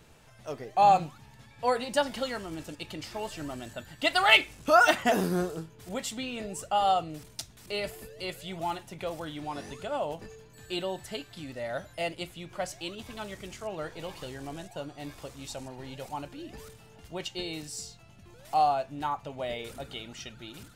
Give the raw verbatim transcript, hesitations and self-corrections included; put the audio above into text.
Okay. Um, or it doesn't kill your momentum, it controls your momentum. Get the ring! Which means, um, if, if you want it to go where you want it to go, it'll take you there, and if you press anything on your controller, it'll kill your momentum and put you somewhere where you don't want to be. Which is, uh, not the way a game should be.